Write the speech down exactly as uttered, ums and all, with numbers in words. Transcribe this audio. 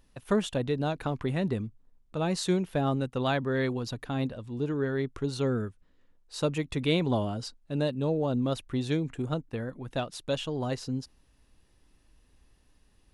At first I did not comprehend him, but I soon found that the library was a kind of literary preserve, subject to game laws, and that no one must presume to hunt there without special license